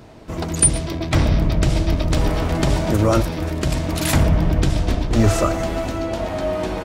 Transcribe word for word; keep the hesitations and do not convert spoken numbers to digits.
You run, you fight.